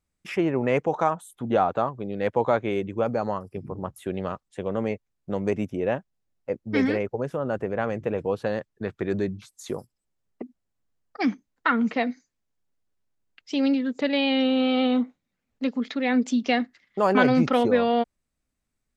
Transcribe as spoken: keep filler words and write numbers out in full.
scegliere un'epoca studiata, quindi un'epoca che, di cui abbiamo anche informazioni, ma secondo me non veritiere, e Mhm. vedrei come sono andate veramente le cose nel periodo egizio. Mm, anche. Sì, quindi tutte le, le culture antiche, No, no, ma non egizio. proprio...